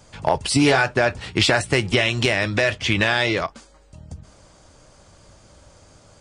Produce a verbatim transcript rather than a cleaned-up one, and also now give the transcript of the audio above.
a pszichiátert, és ezt egy gyenge ember csinálja?